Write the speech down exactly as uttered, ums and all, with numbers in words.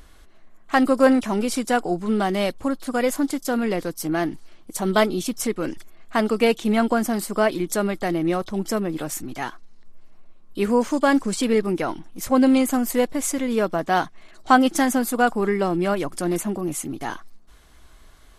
한국은 경기 시작 오 분 만에 포르투갈에 선취점을 내줬지만 전반 이십칠 분 한국의 김영권 선수가 일 점을 따내며 동점을 이뤘습니다. 이후 후반 구십일 분경 손흥민 선수의 패스를 이어받아 황희찬 선수가 골을 넣으며 역전에 성공했습니다.